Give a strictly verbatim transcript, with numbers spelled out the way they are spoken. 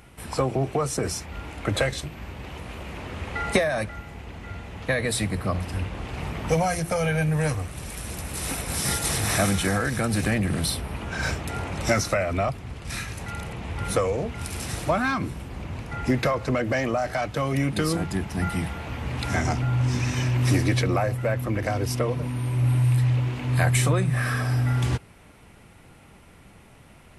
So what's this? Protection? Yeah, yeah, I guess you could call it that. Then why you throwing it in the river? Haven't you heard? Guns are dangerous. That's fair enough. So, what happened? You talked to McBain like I told you to? Yes, I did, thank you. Uh-huh. Did you get your life back from the guy that stole it? Actually...